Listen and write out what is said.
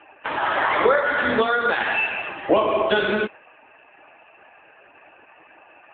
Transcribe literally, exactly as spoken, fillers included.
Where did you learn that? Well, does